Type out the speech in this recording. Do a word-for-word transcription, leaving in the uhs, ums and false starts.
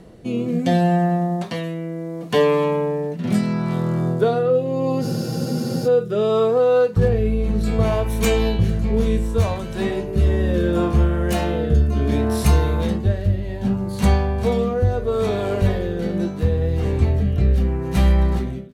Those are the days, my friend, we thought they'd never end. We'd sing and dance forever and a day.